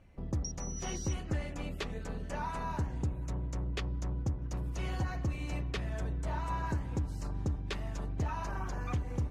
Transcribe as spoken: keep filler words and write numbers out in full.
This shit made me feel alive.